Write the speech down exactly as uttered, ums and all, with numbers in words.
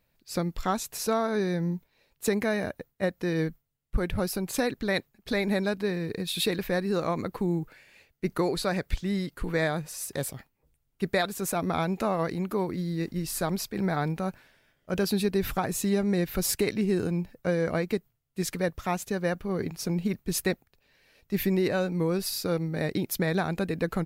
som præst, så øh, tænker jeg, at øh, på et horisontalt plan, plan handler det øh, sociale færdigheder om at kunne begå sig, have pli, kunne være, altså, gebærde sig sammen med andre og indgå i, i samspil med andre. Og der synes jeg, det er Frej siger med forskelligheden, øh, og ikke at det skal være et pres til at være på en sådan helt bestemt defineret måde, som er ens med alle andre, den der